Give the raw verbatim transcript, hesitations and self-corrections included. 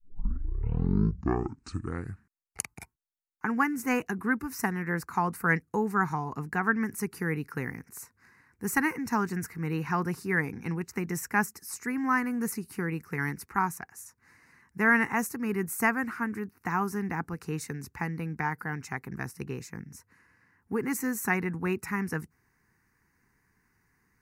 vote today. On Wednesday, a group of senators called for an overhaul of government security clearance. The Senate Intelligence Committee held a hearing in which they discussed streamlining the security clearance process. There are an estimated seven hundred thousand applications pending background check investigations. Witnesses cited wait times of